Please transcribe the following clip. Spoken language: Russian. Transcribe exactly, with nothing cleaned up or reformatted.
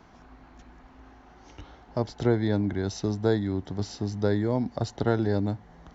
австро венгрия создают воссоздаем астралена